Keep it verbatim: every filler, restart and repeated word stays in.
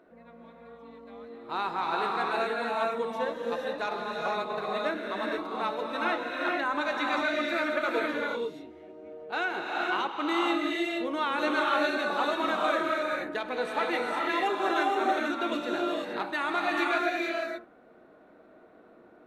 হ্যাঁ হ্যাঁ আলেমরা মেলাজমের কাজ করছে, আপনি যার ভালো করে নেবেন, আমাদের কোনো আপত্তি নাই। আপনি আমাকে জিজ্ঞাসা করছেন, আমি সেটা বলছি। হ্যাঁ, আপনি কোনো আলেমের আলেমকে ভালো মনে করেন যে আপনাকে সঠিক, আপনি আমল করবেন, আমি বিরুদ্ধে বলছি না। আপনি আমাকে জিজ্ঞাসা